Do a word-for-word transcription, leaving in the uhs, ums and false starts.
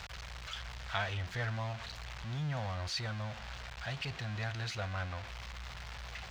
A enfermo, niño o anciano hay que tenderles la mano.